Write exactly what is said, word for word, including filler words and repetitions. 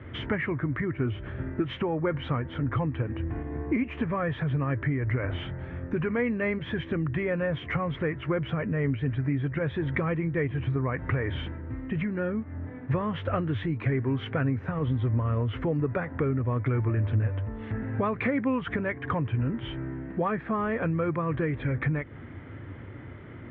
special computers that store websites and content. Each device has an I P address. The domain name system D N S translates website names into these addresses, guiding data to the right place. Did you know? Vast undersea cables spanning thousands of miles form the backbone of our global internet. While cables connect continents, Wi-Fi and mobile data connect